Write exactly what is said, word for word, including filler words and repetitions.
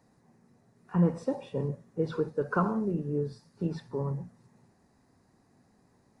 An exception is with the commonly used teaspoon.